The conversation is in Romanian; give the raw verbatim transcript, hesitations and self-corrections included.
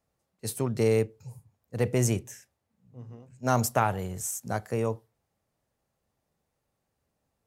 destul de repezit. Uh-huh. N-am stare. Dacă eu